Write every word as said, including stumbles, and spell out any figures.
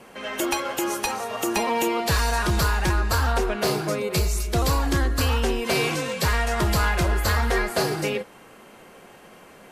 તારા મારા બાપનો કોઈ રિશ્તો નથી રે, તારો મારો સાના સૌથી